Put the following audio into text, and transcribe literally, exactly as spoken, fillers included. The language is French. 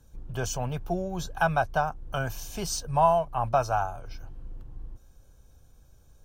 De son épouse Amata, un fils mort en bas âge.